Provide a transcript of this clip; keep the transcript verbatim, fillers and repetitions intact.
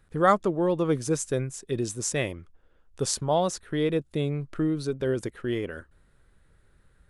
Throughout the world of existence, it is the same. The smallest created thing proves that there is a creator.